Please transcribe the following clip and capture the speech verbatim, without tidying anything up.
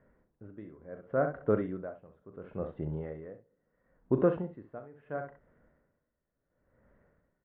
Zbijú herca, ktorý Judášom v skutočnosti nie je. Útočníci sami však